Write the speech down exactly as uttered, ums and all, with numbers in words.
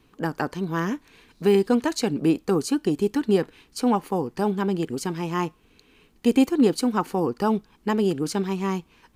Đào tạo Thanh Hóa về công tác chuẩn bị tổ chức kỳ thi tốt nghiệp Trung học phổ thông năm hai nghìn không trăm hai mươi hai. Kỳ thi tốt nghiệp Trung học phổ thông năm hai nghìn không trăm hai mươi hai